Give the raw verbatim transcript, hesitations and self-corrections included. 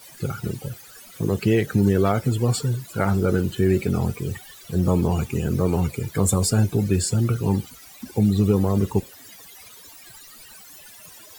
terugnemen. Van oké, okay, ik moet mijn lakens wassen, vragen ze dat in twee weken nog een keer. En dan nog een keer, en dan nog een keer. Ik kan zelfs zeggen tot december, om, om zoveel maanden kop.